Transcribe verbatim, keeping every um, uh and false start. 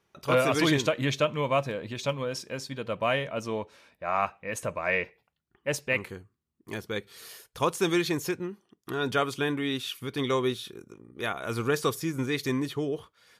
Trotzdem äh, achso, hier, sta- hier stand nur, warte, hier stand nur, er ist, er ist wieder dabei. Also, ja, er ist dabei. Er ist back. Okay, er ist back. Trotzdem würde ich ihn sitten. Äh, Jarvis Landry, ich würde den, glaube ich, ja, also Rest of Season sehe ich den nicht hoch.